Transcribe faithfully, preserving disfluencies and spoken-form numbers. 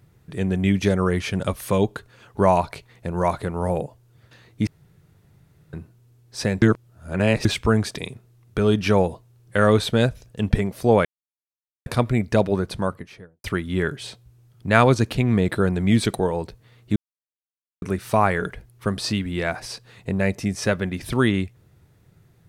in the new generation of folk, rock, and rock and roll. He Santana, Springsteen, Billy Joel, Aerosmith, and Pink Floyd. The company doubled its market share in three years. Now as a kingmaker in the music world, he was fired from C B S in nineteen seventy-three